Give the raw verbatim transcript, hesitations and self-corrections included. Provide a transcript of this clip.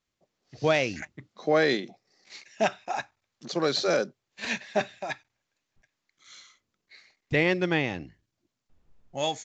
Quay. Quay. That's what I said. Dan the man. Well,